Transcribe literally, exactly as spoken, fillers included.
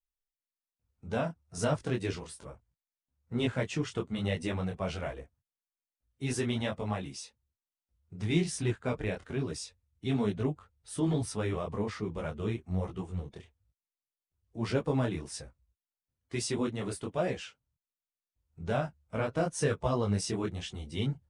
Да, завтра дежурство. Не хочу, чтоб меня демоны пожрали. И за меня помолись. Дверь слегка приоткрылась, и мой друг сунул свою обросшую бородой морду внутрь. Уже помолился. Ты сегодня выступаешь? Да, ротация пала на сегодняшний день,